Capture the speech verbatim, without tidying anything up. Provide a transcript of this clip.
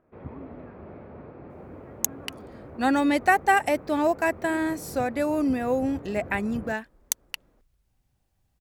Nɔnɔmetata etɔ̃awo katã sɔ ɖe wo nɔewo ŋu le anyigba.